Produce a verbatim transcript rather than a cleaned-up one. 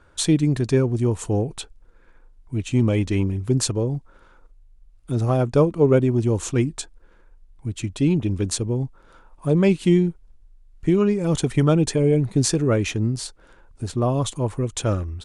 proceeding to deal with your fort, which you may deem invincible, as I have dealt already with your fleet, which you deemed invincible, I make you, purely out of humanitarian considerations, this last offer of terms.